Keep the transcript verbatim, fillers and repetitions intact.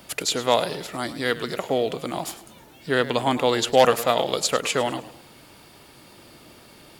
to survive, right? You're able to get a hold of enough. You're able to hunt all these waterfowl that start showing up.